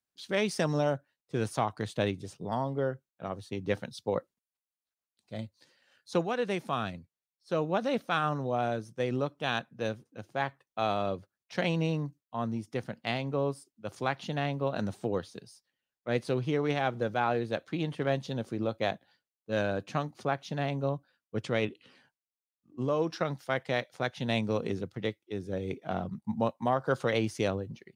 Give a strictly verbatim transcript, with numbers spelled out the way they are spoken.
It's very similar to the soccer study, just longer and obviously a different sport. Okay. So what did they find? So what they found was they looked at the effect of training on these different angles, the flexion angle and the forces, right? So here we have the values at pre-intervention. If we look at the trunk flexion angle, which right, low trunk flexion angle is a predict is a um, marker for A C L injury.